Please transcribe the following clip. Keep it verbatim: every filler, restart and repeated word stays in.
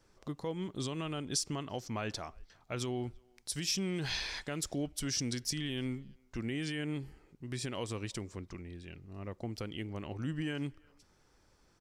gekommen, sondern dann ist man auf Malta. Also zwischen, ganz grob zwischen Sizilien, Tunesien, ein bisschen außer Richtung von Tunesien. Ja, da kommt dann irgendwann auch Libyen.